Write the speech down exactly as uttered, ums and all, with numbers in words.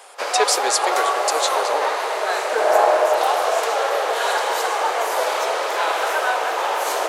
The tips of his fingers were touching his own.